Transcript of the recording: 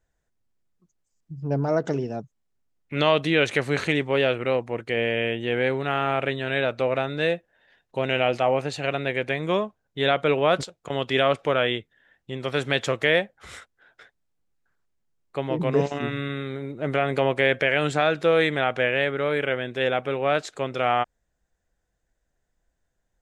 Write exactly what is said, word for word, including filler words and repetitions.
de mala calidad. No, tío, es que fui gilipollas, bro, porque llevé una riñonera todo grande con el altavoz ese grande que tengo y el Apple Watch como tirados por ahí. Y entonces me choqué como con Imbécil. un... En plan, como que pegué un salto y me la pegué, bro, y reventé el Apple Watch contra